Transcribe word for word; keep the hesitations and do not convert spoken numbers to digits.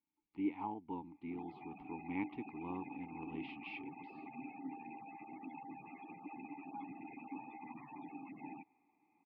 The album deals with romantic love and relationships.